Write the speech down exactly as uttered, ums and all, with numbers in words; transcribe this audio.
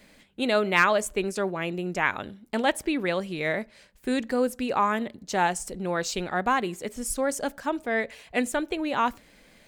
you know, now as things are winding down. And let's be real here. Food goes beyond just nourishing our bodies. It's a source of comfort and something we often